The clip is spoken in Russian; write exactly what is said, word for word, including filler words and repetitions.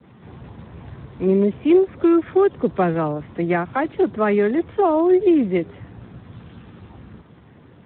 Минусинскую фотку, пожалуйста. Я хочу твое лицо увидеть.